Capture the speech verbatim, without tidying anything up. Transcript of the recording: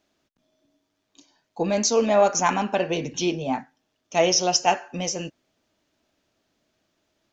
Començo el meu examen per Virgínia, que és l'estat més antic.